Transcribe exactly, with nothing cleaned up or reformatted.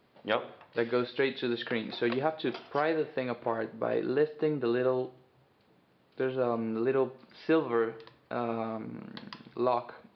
Yep. That goes straight to the screen. So you have to pry the thing apart by lifting the little, there's a um, little silver um, lock